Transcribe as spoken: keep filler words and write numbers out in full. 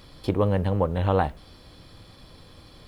คิดว่าเงินทั้งหมดเนี่ยเท่าไหร่